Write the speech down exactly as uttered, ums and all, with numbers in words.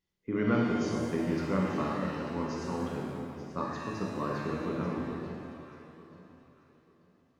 He remembered something his grandfather had once told him, that butterflies were good omens.